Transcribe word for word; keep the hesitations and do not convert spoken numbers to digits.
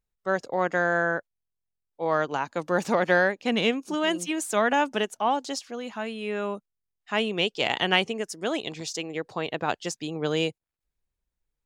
birth order or lack of birth order can influence mm-hmm. you, sort of, but it's all just really how you how you make it. And I think it's really interesting, your point about just being really